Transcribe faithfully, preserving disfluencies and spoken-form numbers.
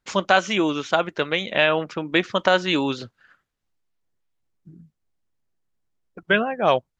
fantasioso, sabe? Também é um filme bem fantasioso. É bem legal.